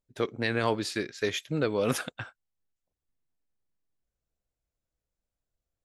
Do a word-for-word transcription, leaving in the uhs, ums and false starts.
Çok nene hobisi seçtim de bu arada.